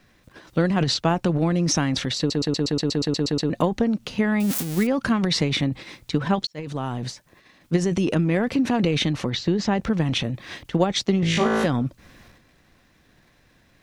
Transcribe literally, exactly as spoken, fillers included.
Learn how to spot the warning signs for suicide. An open, caring, real conversation to help save lives. Visit the American Foundation for Suicide Prevention to watch the new short film